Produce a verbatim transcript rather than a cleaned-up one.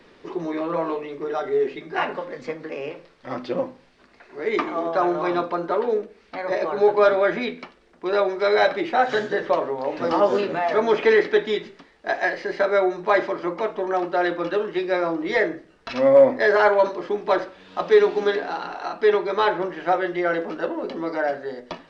Como yo lo único era que sin cargo. Sempre. Ah, ciò. Poi, stavo un po' in pantalone, e comunque ero così, potevo un cagare pisciare senza solo. Ah, oui, ma... Siamo che le petite, se sapeva un paio forse qua, tornava dalle pantaloni, si cagava un dien. Oh. E ero su un paio, appena che mangiano, non si sapeva tirare le pantaloni, come carasse.